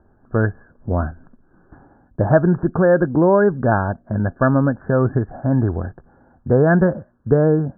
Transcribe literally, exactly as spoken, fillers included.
Verse one. The heavens declare the glory of God, and the firmament shows his handiwork. Day unto day